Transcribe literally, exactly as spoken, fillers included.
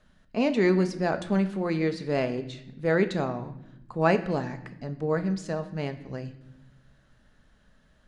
Andrew was about twenty-four years of age, very tall, quite black, and bore himself manfully.